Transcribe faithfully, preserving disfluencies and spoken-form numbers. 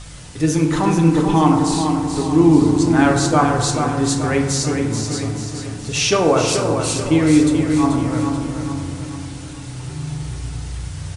It is incumbent upon us, the rulers and aristocracy of this great city, to show ourselves superior to your common earth.